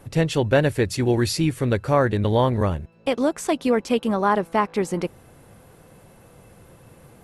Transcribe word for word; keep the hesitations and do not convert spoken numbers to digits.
potential benefits you will receive from the card in the long run. It looks like you are taking a lot of factors into